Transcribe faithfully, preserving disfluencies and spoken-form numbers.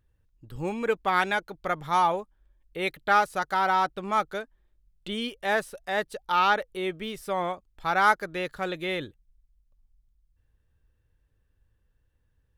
धूम्रपानक प्रभाव एकटा सकारात्मक टी.एस.एच.आर.ए.बी. सँ फराक देखल गेल।